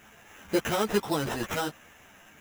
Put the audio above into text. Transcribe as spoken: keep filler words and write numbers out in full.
The consequences, huh?